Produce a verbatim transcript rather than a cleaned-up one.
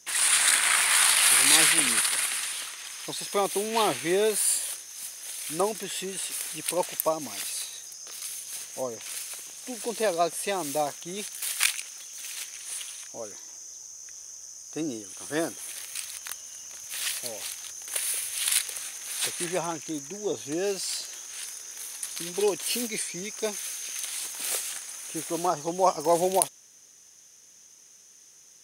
Coisa mais bonita. Então vocês plantam uma vez, não precisa de preocupar mais. Olha, tudo quanto é lado que você andar aqui, olha, tem ele, tá vendo? Ó, isso aqui já arranquei duas vezes. Um brotinho que fica. Que eu, agora vou mostrar.